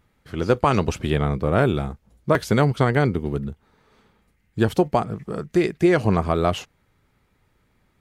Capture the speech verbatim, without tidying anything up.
Φίλε, δεν πάνε όπως πηγαίνανε τώρα, έλα. Εντάξει, δεν έχουμε ξανακάνει την κουβέντα. Γι' αυτό πάνε. Τι, τι έχω να χαλάσω.